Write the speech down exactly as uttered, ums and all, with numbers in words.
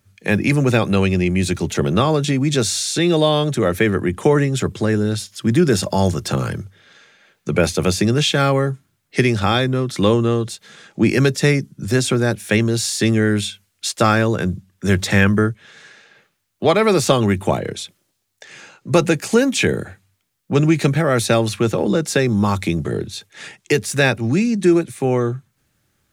And even without knowing any musical terminology, we just sing along to our favorite recordings or playlists. We do this all the time. The best of us sing in the shower, hitting high notes, low notes. We imitate this or that famous singer's style and their timbre, whatever the song requires. But the clincher, when we compare ourselves with, oh, let's say Mockingbirds, it's that we do it for